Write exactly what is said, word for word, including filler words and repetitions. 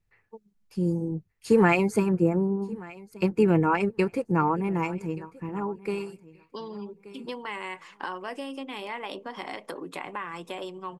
Thì khi mà em xem thì em em tin vào nó, em yêu thích nó nên là em thấy nó khá là ok. Ừ. Nhưng mà ờ, với cái cái này á là em có thể tự trải bài cho em không?